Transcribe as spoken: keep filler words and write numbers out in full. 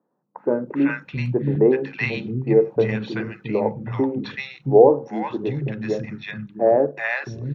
Currently, the delay in G F seventeen Block three was due to this engine as